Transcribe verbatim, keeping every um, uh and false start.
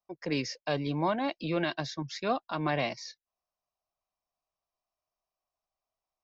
un Crist a Llimona i una Assumpció a Marès.